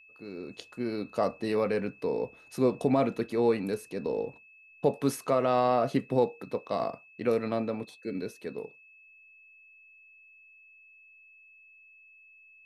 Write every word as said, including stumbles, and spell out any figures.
く聞くかって言われると、すごい困るとき多いんですけど、ポップスからヒップホップとか、いろいろ何でも聞くんですけど、